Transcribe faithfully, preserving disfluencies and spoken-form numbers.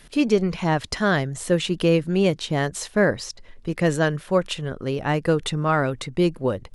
She didn't have time, so she gave me a chance first, because unfortunately I go tomorrow to Bigwood.